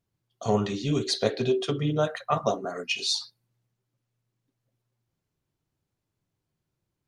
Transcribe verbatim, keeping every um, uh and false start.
Only you expected it to be like other marriages.